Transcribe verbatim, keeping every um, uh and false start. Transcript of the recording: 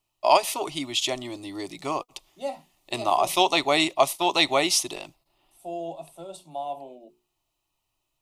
I thought he was genuinely really good. Yeah. In yeah, that, I thought they wa- I thought they wasted him. For a first Marvel